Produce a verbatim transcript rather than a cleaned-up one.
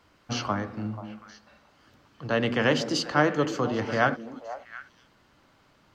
schreiten. Und deine Gerechtigkeit wird vor dir hergehen.